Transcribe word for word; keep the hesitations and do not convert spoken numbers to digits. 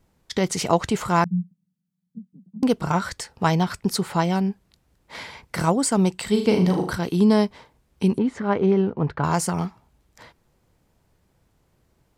stellt sich auch die Frage, gebracht, Weihnachten zu feiern? Grausame Kriege in der Ukraine, in Israel und Gaza.